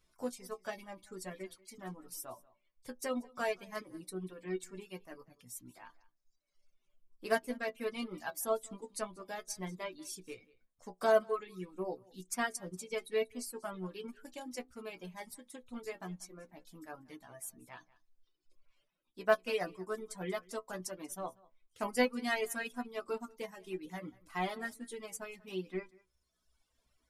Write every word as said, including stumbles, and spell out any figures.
쉽고 지속가능한 투자를 촉진함으로써 특정 국가에 대한 의존도를 줄이겠다고 밝혔습니다. 이 같은 발표는 앞서 중국 정부가 지난달 이십일 국가안보를 이유로 이 차 전지제조의 필수 광물인 흑연 제품에 대한 수출 통제 방침을 밝힌 가운데 나왔습니다. 이 밖에 양국은 전략적 관점에서 경제 분야에서의 협력을 확대하기 위한 다양한 수준에서의 회의를